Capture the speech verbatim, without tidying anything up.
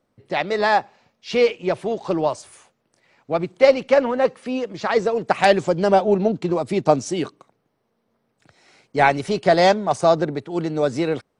تعملها شيء يفوق الوصف. وبالتالي كان هناك في، مش عايز اقول تحالف وانما اقول ممكن يبقى في تنسيق. يعني في كلام مصادر بتقول ان وزير